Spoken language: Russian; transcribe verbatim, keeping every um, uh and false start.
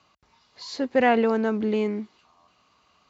супер алена блин